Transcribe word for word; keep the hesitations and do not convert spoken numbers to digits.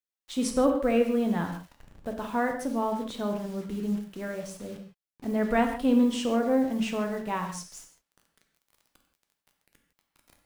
She spoke bravely enough, but the hearts of all the children were beating furiously, and their breath came in shorter and shorter gasps.